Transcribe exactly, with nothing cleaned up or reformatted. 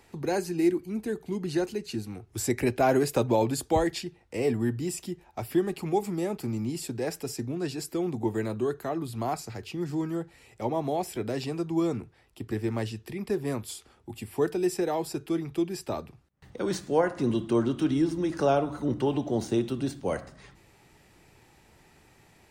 no Brasileiro Interclube de Atletismo. O secretário estadual do esporte, Hélio Irbischi, afirma que o movimento no início desta segunda gestão do governador Carlos Massa Ratinho Júnior é uma amostra da agenda do ano, que prevê mais de trinta eventos, o que fortalecerá o setor em todo o estado. É o esporte indutor do turismo e, claro, com todo o conceito do esporte.